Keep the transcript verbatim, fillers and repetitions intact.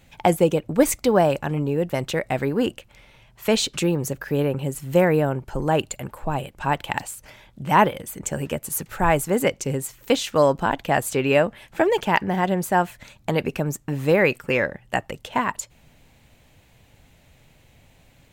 as they get whisked away on a new adventure every week. Fish dreams of creating his very own polite and quiet podcasts. That is, until he gets a surprise visit to his Fishbowl podcast studio from the Cat in the Hat himself, and it becomes very clear that the cat